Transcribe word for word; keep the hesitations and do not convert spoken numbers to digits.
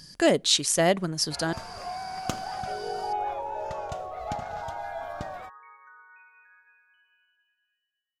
Good, she said when this was done.